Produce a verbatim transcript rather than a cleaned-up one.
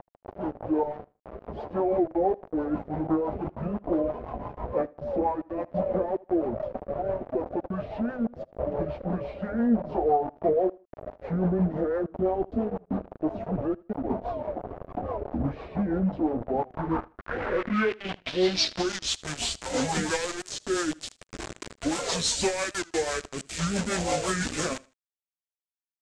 and uh, still a love way for the American people and decide not to have those. But the machines, these machines are called human hand counting. That's ridiculous. The machines are bucking. Every other close race in the United States was decided by a human recount.